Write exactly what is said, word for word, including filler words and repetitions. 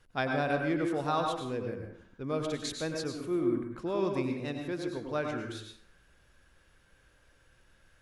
I've had a beautiful house to live in, the most expensive food, clothing, and physical pleasures.